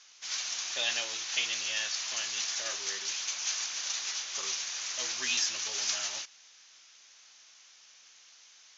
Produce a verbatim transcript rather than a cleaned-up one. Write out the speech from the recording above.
Because I know it was a pain in the ass to find these carburetors for a reasonable amount.